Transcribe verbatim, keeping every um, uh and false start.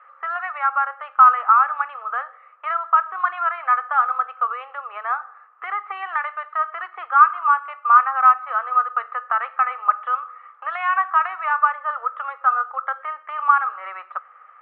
சில்லறை வியாபாரத்தை காலை ஆறு மணி முதல் இரவு பத்து மணி வரை நடத்த அனுமதிக்க வேண்டும் என திருச்சியில் நடைபெற்ற திருச்சி காந்தி மார்க்கெட் மாநகராட்சி அனுமதி பெற்ற தரைக்கடை மற்றும் நிலையான கடை வியாபாரிகள் ஒற்றுமை சங்க கூட்டத்தில் தீர்மானம் நிறைவேற்றப்பட்டது.